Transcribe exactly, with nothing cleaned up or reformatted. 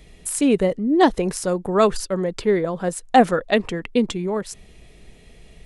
See that nothing so gross or material has ever entered into your